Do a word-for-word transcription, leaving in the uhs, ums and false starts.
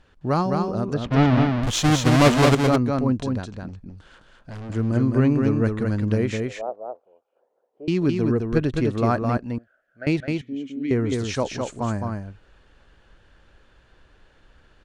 Raoul, Raoul at this moment perceived the muzzle of a gun pointed at him, and remembering the recommendation, he, with the rapidity of lightning, made his rear as the shot was fired.